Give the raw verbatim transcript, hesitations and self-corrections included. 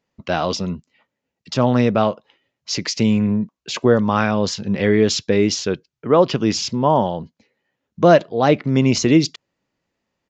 thousand. It's only about sixteen square miles in area space, so relatively small. But like many cities,